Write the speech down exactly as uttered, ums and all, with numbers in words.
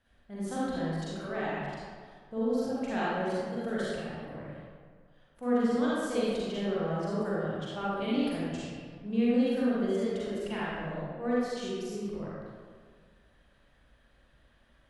and sometimes to correct, those of travelers of the first category. For it is not safe to generalize overmuch about any country merely from a visit to its capital or its chief seaport.